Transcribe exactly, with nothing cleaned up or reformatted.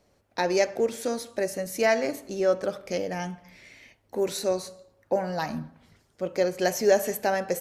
había cursos presenciales y otros que eran cursos online, porque la ciudad se estaba empezando